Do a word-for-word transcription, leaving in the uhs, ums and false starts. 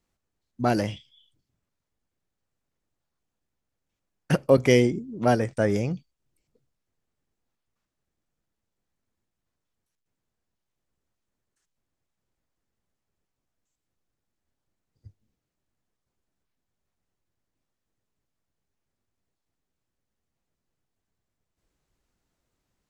Vale, ok, vale, está bien.